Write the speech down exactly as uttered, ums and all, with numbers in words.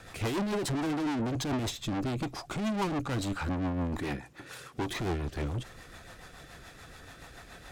개인에게 전달된 문자 메시지인데 이게 국회의원까지 가는 게 어떻게 돼요?